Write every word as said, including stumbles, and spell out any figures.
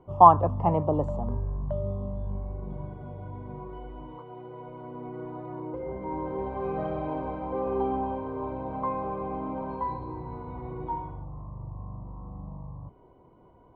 fond of cannibalism.